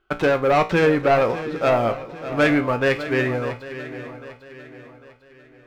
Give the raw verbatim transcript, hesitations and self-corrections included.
But I'll tell you about it uh, maybe in my next video.